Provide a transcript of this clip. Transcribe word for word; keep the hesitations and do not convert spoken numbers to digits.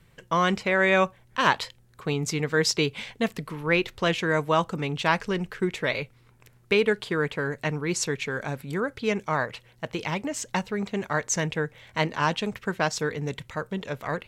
Ontario at Queen's University, and have the great pleasure of welcoming Jacqueline Coutret, Bader Curator and Researcher of European Art at the Agnes Etherington Art Centre and Adjunct Professor in the Department of Art